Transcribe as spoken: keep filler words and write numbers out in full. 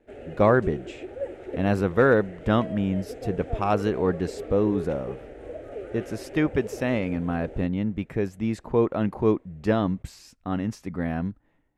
garbage. And as a verb, dump means to deposit or dispose of. It's a stupid saying, in my opinion, because these quote-unquote dumps on Instagram